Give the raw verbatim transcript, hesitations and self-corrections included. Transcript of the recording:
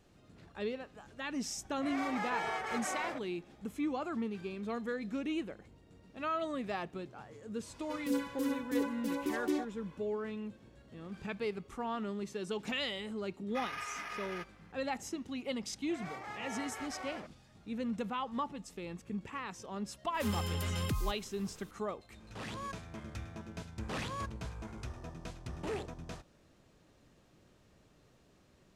I mean, that is stunningly bad. And sadly, the few other minigames aren't very good either. And not only that, but uh, the story is poorly written, the characters are boring. You know, Pepe the Prawn only says, okay, like once. So, I mean, that's simply inexcusable, as is this game. Even devout Muppets fans can pass on Spy Muppets, licensed to croak.